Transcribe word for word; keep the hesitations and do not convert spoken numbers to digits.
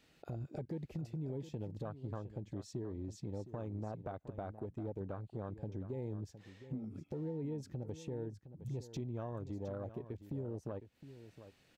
Uh, a good continuation of the Donkey Kong Country series, you know, playing that back-to-back with the other Donkey Kong Country games. There really is kind of a shared, I guess, genealogy there. Like, it, it feels like